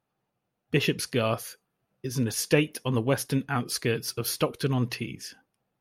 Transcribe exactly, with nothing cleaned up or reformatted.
Bishopsgarth is an estate on the western outskirts of Stockton-on-Tees.